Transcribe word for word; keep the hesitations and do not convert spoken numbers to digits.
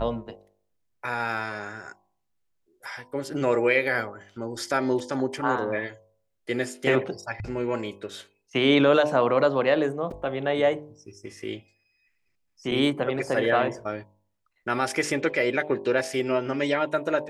¿A dónde? A... ¿Cómo se llama? Noruega, güey. Me gusta, me gusta mucho ah. Noruega. Tienes, tiene paisajes muy bonitos. Sí, luego las auroras boreales, ¿no? También ahí hay. Sí, sí, sí. Sí, sí también estaría suave. suave. Nada más que siento que ahí la cultura sí no, no me llama tanto la atención.